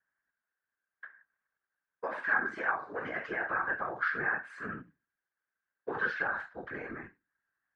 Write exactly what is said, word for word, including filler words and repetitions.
Oft haben sie auch unerklärbare Bauchschmerzen oder Schlafprobleme.